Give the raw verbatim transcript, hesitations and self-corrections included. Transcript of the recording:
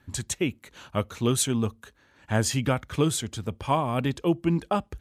to take a closer look. As he got closer to the pod, it opened up